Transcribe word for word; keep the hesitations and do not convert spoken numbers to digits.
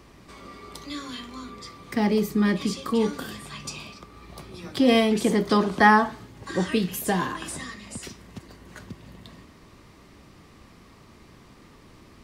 No, I won't. Charismatic cook. ¿Quién quiere torta o pizza?